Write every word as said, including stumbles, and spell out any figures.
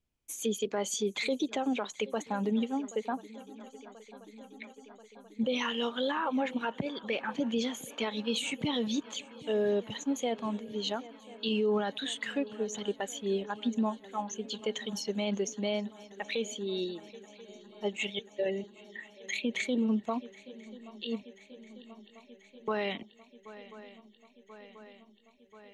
C'est c'est passé très vite, hein. Genre, c'était quoi? C'était en deux mille vingt, c'est ça? Ben alors là, moi je me rappelle, ben en fait déjà c'était arrivé super vite, euh, personne s'y attendait déjà, et on a tous cru que ça allait passer rapidement. Enfin, on s'est dit peut-être une semaine, deux semaines, après c'est ça a duré euh, très très longtemps, et ouais,